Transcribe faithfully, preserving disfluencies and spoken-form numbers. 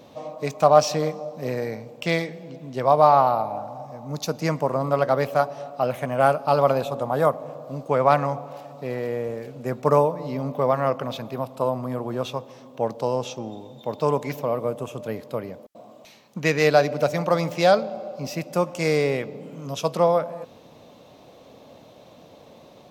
esta base eh, que llevaba mucho tiempo rodando la cabeza al general Álvarez de Sotomayor, un cuevano eh, de pro y un cuevano al que nos sentimos todos muy orgullosos por todo, su, por todo lo que hizo a lo largo de toda su trayectoria. Desde la Diputación Provincial, insisto que nosotros